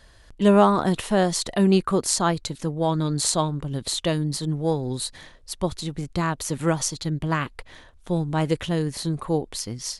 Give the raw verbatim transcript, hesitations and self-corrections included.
Laurent at first only caught sight of the wan ensemble of stones and walls, spotted with dabs of russet and black, formed by the clothes and corpses.